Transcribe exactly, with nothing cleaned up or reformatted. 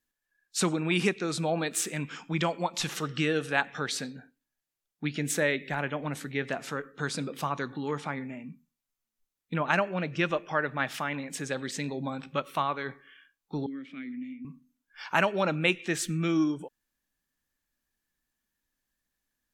So when we hit those moments and we don't want to forgive that person, we can say, God, I don't want to forgive that person, but Father, glorify your name. You know, I don't want to give up part of my finances every single month, but Father, glorify your name. I don't want to make this move